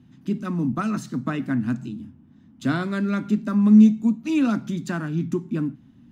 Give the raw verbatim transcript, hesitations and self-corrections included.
kita membalas kebaikan hatinya. Janganlah kita mengikuti lagi cara hidup yang